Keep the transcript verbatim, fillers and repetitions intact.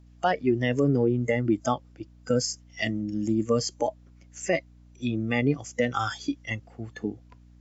but you never knowing them without pickles and liver spot. In fact, in many of them are hip and cool too.